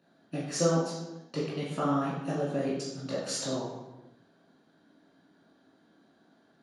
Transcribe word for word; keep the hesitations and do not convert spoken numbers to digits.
Exalt, dignify, elevate and extol.